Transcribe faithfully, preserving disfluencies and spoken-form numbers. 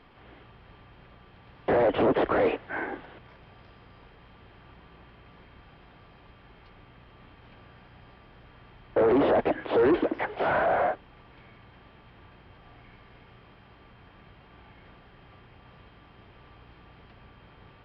That looks great. thirty seconds. thirty seconds.